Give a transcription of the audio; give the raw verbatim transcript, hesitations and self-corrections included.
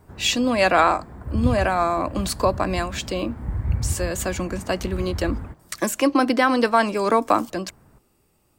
Și nu era, nu era un scop a meu, știi, să, să ajung în Statele Unite. În schimb, mă vedeam undeva în Europa pentru